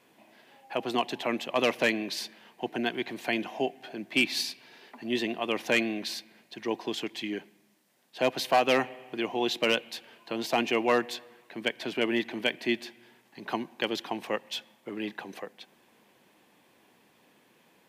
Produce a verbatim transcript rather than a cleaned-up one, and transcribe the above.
Help us not to turn to other things, hoping that we can find hope and peace, and using other things to draw closer to you. So help us, Father, with your Holy Spirit, to understand your word, convict us where we need convicted, and com- give us comfort where we need comfort.